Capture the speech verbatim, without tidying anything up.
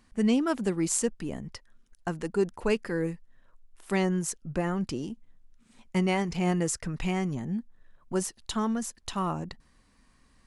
The name of the recipient of the good Quaker friend's bounty and Aunt Hannah's companion was Thomas Todd.